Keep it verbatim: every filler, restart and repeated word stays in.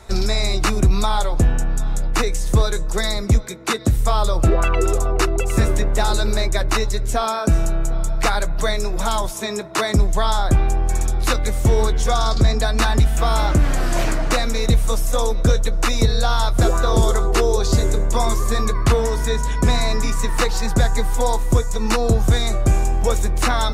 Man, you the model. Pics for the gram, you could get to follow. Since the dollar man got digitized, got a brand new house and a brand new ride. Took it for a drive, man, down ninety-five. Damn it, it feels so good to be alive. After all the bullshit, the bumps and the bruises. Man, these evictions back and forth with the moving. Was a time